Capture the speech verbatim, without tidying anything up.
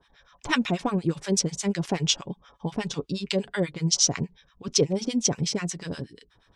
碳排放有分成三个范畴，哦，范畴一跟二跟三。我简单先讲一下这个